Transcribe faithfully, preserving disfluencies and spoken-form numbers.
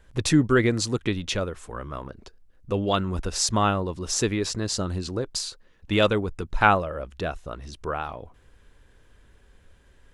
The two brigands looked at each other for a moment, the one with a smile of lasciviousness on his lips, the other with the pallor of death on his brow.